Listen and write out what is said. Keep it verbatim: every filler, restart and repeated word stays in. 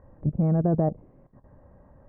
in Canada that